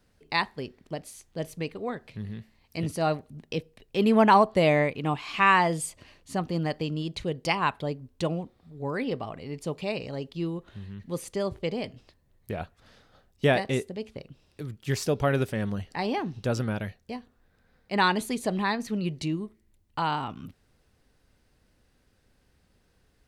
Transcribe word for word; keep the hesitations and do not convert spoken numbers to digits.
athlete. Let's let's make it work. Mm-hmm. And yeah. so if anyone out there, you know, has something that they need to adapt, like, don't worry about it. It's okay. Like, you mm-hmm. will still fit in. Yeah. Yeah. That's it, the big thing. You're still part of the family. I am. It doesn't matter. Yeah. And honestly, sometimes when you do, um,